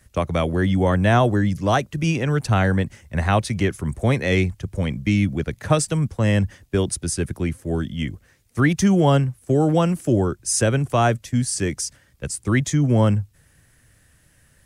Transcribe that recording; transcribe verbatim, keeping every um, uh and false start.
Talk about where you are now, where you'd like to be in retirement, and how to get from point A to point B with a custom plan built specifically for you. three two one, four one four, seven five two six. That's three two one,